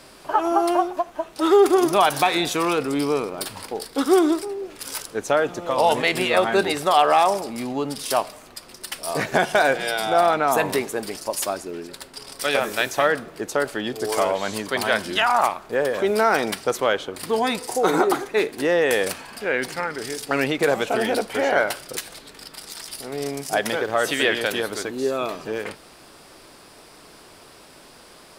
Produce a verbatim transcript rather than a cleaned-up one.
No, I buy insurance at the river. I hope. It's hard to call. Oh, maybe Elton is not around. You wouldn't shop. Uh, yeah. No, no. Same thing, same thing. Pot size already. Oh yeah, it's hard. It's hard for you to call when he's Queen behind nine. you. Yeah. yeah, yeah. Queen nine. That's why I should. So why you call? Hit. Yeah. Yeah, you're trying to hit. I mean, he could have a three. Hit a pair. Sure, I mean, I'd make it hard for you if you have a six. Yeah. yeah.